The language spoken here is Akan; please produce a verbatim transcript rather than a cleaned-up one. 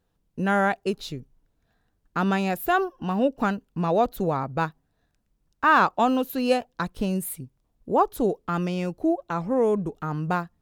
nara ekyir. Amanyɔsɛm ma ho kwan ma wɔtow aba a ɔno so yɛ akansi. Wɔtow amanyɔkuw ahorow do amba